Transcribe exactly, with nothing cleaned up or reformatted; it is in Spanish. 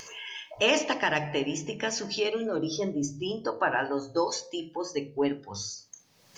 Esta característica sugiere un origen distinto para los dos tipos de cuerpos.